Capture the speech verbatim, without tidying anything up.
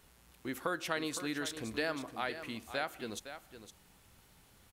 We've heard Chinese leaders condemn I P theft in the